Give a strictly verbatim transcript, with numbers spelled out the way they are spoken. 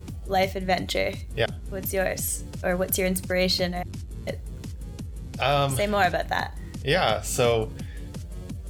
life adventure. Yeah. What's yours? Or what's your inspiration? Or um, say more about that. Yeah. So